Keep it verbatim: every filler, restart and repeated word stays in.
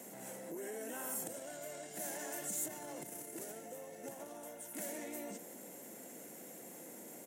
When I heard that sound, when the walls came